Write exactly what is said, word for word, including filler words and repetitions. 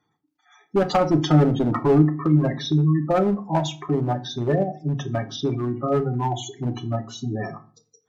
Yet other terms include premaxillary bone, os premaxillaire, intermaxillary bone, and os intermaxillaire.